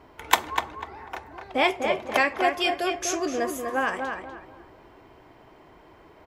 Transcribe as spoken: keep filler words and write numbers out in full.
Petre, kakva ti je to čudna stvar?